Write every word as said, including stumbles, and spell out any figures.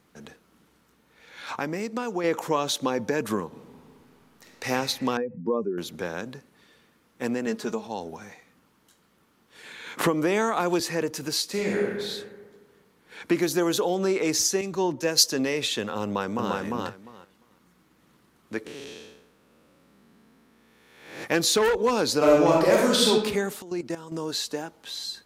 I made my way across my bedroom, past my brother's bed, and then into the hallway. From there, I was headed to the stairs, because there was only a single destination on my mind. My mind. The and so it was that I walked ever so carefully down those steps